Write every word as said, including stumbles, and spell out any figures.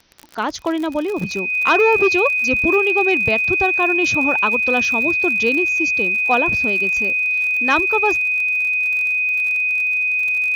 কাজ করে না বলে অভিযোগ। আরও অভিযোগ যে পুর নিগমের ব্যর্থতার কারণে শহর আগরতলার সমস্ত ড্রেনেজ সিস্টেম কলাপস হয়ে গেছে। নামকাওয়া